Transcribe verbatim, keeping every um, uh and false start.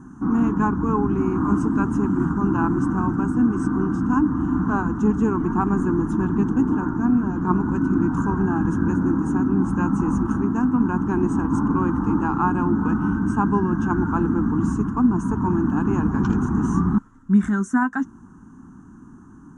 მე გარკვეული კონსულტაციები ჰქონდა ამის თაობაზე მის გუნდთან. ჯერჯერობით ამაზე მეც ვერ გეტყვით, რადგან გამოკვეთილი თხოვნა არის პრეზიდენტის ადმინისტრაციის მხრიდან, რომ რადგან ეს არის პროექტი და არა უკვე საბოლოოდ ჩამოყალიბებული სიტყვა, მასზე კომენტარი არ გაკეთდეს. მიხეილ სააკაშვილის